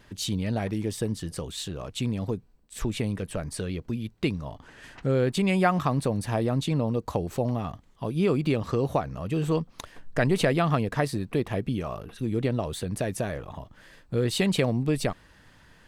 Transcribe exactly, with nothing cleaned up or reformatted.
几年来的一个升值走势哦，今年会出现一个转折也不一定哦。呃，今年央行总裁杨金龙的口风啊，哦也有一点和缓哦，就是说感觉起来央行也开始对台币啊这个有点老神在在了哈、哦。呃，先前我们不是讲